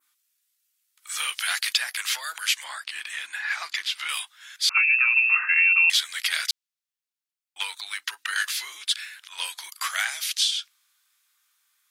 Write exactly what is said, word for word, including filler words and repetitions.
The Pack-A-Tackin' Farmers Market in Halkettsville. In the Cats. Locally prepared foods, local crafts.